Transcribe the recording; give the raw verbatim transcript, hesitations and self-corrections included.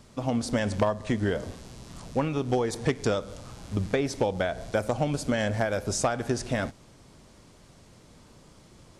the homeless man's barbecue grill. One of the boys picked up the baseball bat that the homeless man had at the side of his camp.